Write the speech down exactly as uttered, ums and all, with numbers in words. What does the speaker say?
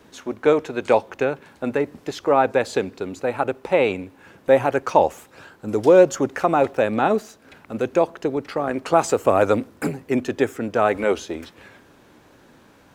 would go to the doctor and they'd describe their symptoms. They had a pain, they had a cough, and the words would come out their mouth and the doctor would try and classify them into different diagnoses.